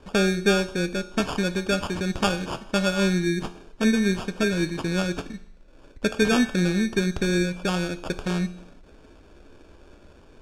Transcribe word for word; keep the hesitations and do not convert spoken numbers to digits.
Playing vulgar, that passion of the dresses and palace for her own use, and the use of her ladies in waiting. The chrysanthemum, the imperial flower of Japan,